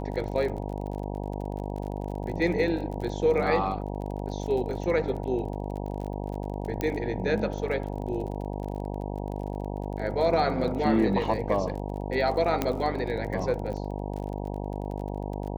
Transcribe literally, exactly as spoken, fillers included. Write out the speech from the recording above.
اوبتيكال فايبر بتنقل بسرعه آه. الصوت بسرعه الضوء، بتنقل الداتا بسرعه الضوء. عباره عن مجموعه من الانعكاسات، هي عباره عن مجموعه من الانعكاسات آه. بس